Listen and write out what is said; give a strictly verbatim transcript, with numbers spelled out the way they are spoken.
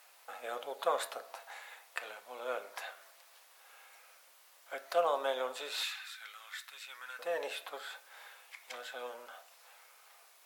head aastat, kelle pole öelda. Et täna meil on siis selle aasta esimene teenistus ja see on